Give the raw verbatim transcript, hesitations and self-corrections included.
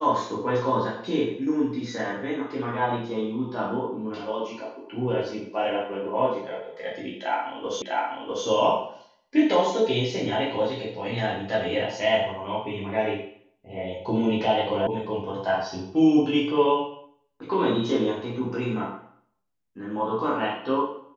piuttosto qualcosa che non ti serve, ma che magari ti aiuta, boh, in una logica futura, a sviluppare la tua logica, la tua creatività, non lo so non lo so, piuttosto che insegnare cose che poi nella vita vera servono, no, quindi magari, ehm, comunicare con la come comportarsi in pubblico e come dicevi anche tu prima, nel modo corretto,